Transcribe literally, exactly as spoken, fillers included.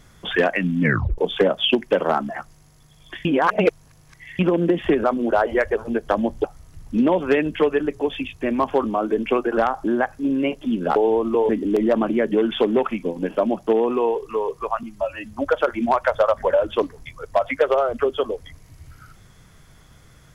o sea, en o sea, subterránea. Y, hay, y donde se da muralla, que es donde estamos, no dentro del ecosistema formal, dentro de la, la inequidad, o lo que le llamaría yo el zoológico, donde estamos todos los, los, los animales. Nunca salimos a cazar afuera del zoológico, es fácil cazar dentro del zoológico.